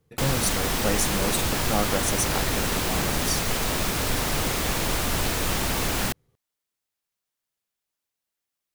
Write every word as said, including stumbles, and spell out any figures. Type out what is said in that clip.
To illustrate place most of the progress as active components.